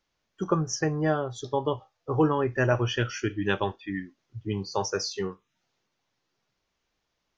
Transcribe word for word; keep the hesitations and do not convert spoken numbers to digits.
Tout comme Svenja, cependant, Roland était à la recherche d'une aventure, d'une sensation.